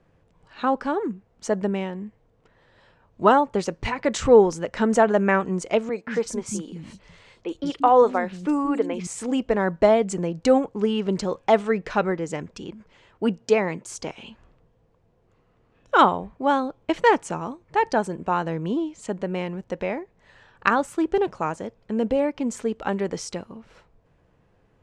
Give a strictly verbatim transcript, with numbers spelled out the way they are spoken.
"How come?" said the man. "Well, there's a pack of trolls that comes out of the mountains every Christmas Eve. They eat all of our food, and they sleep in our beds, and they don't leave until every cupboard is emptied. We daren't stay." "Oh, well, if that's all, that doesn't bother me," said the man with the bear. "I'll sleep in a closet, and the bear can sleep under the stove."